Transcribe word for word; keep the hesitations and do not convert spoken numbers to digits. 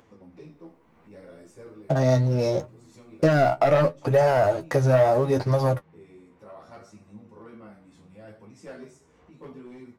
يعني يا آراء ولها كذا وجهة نظر.